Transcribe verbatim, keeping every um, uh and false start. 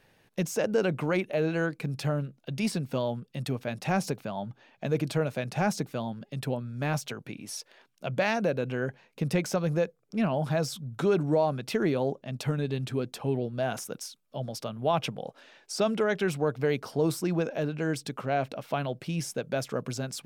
It's said that a great editor can turn a decent film into a fantastic film, and they can turn a fantastic film into a masterpiece. A bad editor can take something that, you know, has good raw material and turn it into a total mess that's almost unwatchable. Some directors work very closely with editors to craft a final piece that best represents